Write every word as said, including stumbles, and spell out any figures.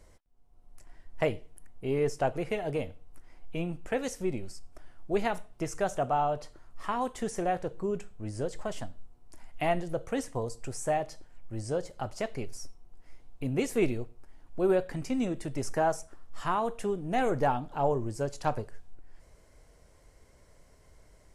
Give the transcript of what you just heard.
Hey, it's Douglas here again. In previous videos, we have discussed about how to select a good research question and the principles to set research objectives. In this video, we will continue to discuss how to narrow down our research topic.